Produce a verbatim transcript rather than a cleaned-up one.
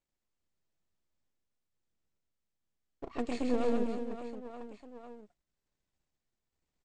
حاجة حلوة أوي.